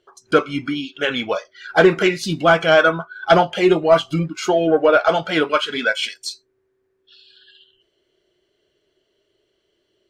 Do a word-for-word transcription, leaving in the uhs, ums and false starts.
W B in any way. I didn't pay to see Black Adam. I don't pay to watch Doom Patrol or what. I don't pay to watch any of that shit.